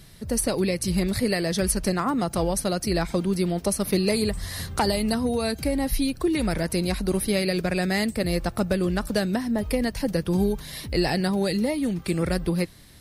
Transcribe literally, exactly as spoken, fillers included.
تساؤلاتهم خلال جلسة عامة واصلت إلى حدود منتصف الليل، قال إنه كان في كل مرة يحضر فيها إلى البرلمان كان يتقبل النقد مهما كانت حدته، إلا أنه لا يمكن الرد